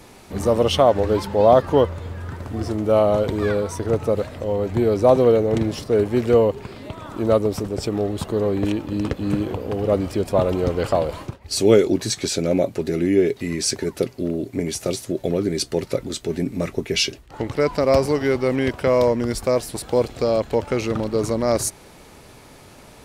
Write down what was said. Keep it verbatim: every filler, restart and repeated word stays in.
Završavamo već polako. Mislim da je sekretar bio zadovoljan onim što je video i nadam se da ćemo uskoro i uraditi otvaranje ove hale. Svoje utiske sa nama podelio je i sekretar u Ministarstvu omladine i sporta, gospodin Marko Kešelj. Konkretan razlog je da mi kao Ministarstvo sporta pokažemo da za nas